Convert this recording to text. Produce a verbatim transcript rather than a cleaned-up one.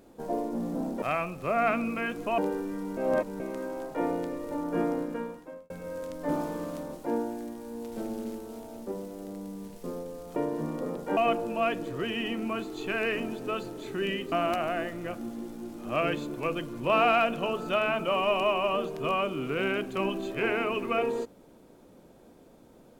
And then they thought But my dream was changed, the street rang. Hushed were the glad hosannas, the little children